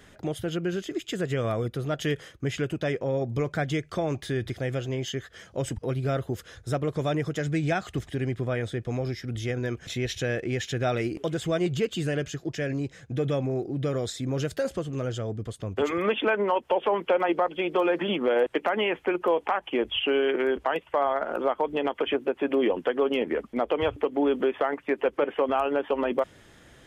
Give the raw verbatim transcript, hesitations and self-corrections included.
mocne, żeby rzeczywiście zadziałały. To znaczy, myślę tutaj o blokadzie kont tych najważniejszych osób, oligarchów, zablokowanie chociażby jachtów, którymi pływają sobie po Morzu Śródziemnym, czy jeszcze, jeszcze dalej. Odesłanie dzieci z najlepszych uczelni do domu, do Rosji. Może w ten sposób należałoby postąpić? Myślę, no to są te najbardziej dolegliwe. Pytanie jest tylko takie, czy państwa zachodnie na to się zdecydują. Tego nie wiem. Natomiast to byłyby sankcje te personalne, są najbardziej